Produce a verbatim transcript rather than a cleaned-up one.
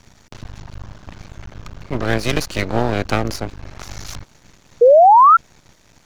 Бразильские голые танцы.